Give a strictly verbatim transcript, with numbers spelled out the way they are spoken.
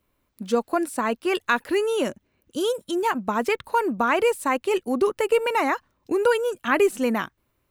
ᱡᱚᱠᱷᱚᱱ ᱥᱟᱭᱠᱮᱞ ᱟᱹᱠᱷᱨᱤᱧᱤᱭᱟᱹ ᱤᱧ ᱤᱧᱟᱹᱜ ᱵᱟᱡᱮᱴ ᱠᱷᱚᱱ ᱵᱟᱭᱨᱮ ᱥᱟᱭᱠᱮᱞ ᱩᱫᱩᱜ ᱛᱮᱜᱮ ᱢᱮᱱᱟᱭᱟ ᱩᱱᱫᱚ ᱤᱧᱤᱧ ᱟᱹᱲᱤᱥ ᱞᱮᱱᱟ ᱾